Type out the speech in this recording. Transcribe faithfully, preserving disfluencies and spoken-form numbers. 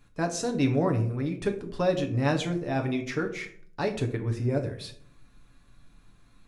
That Sunday morning, when you took the pledge at Nazareth Avenue Church, I took it with the others.